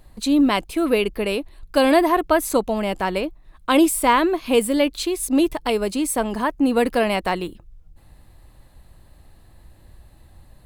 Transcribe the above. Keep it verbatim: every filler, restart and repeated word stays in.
ची मॅथ्यू वेडकडे कर्णधारपद सोपवण्यात आले आणि सॅम हेझलेटची स्मिथऐवजी संघात निवड करण्यात आली.